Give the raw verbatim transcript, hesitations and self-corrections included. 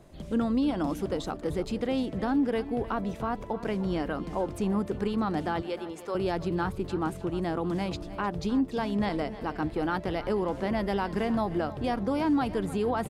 În o mie nouă sute șaptezeci și trei, Dan Grecu a bifat o premieră. A obținut prima medalie din istoria gimnasticii masculine românești, argint la inele, la campionatele europene de la Grenoble, iar doi ani mai târziu a